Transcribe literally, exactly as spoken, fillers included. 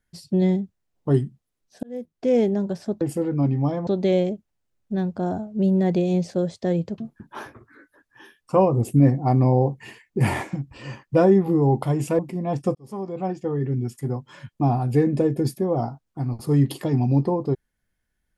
ですね。はい。それって、なんか外するのに前も、で、なんかみんなで演奏したりとか。そうですね。あの、ライブを開催的な人とそうでない人がいるんですけど、まあ、全体としては、あの、そういう機会も持とうと